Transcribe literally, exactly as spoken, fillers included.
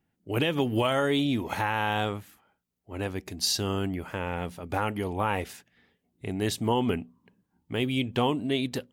Whatever worry you have, whatever concern you have about your life in this moment, maybe you don't need to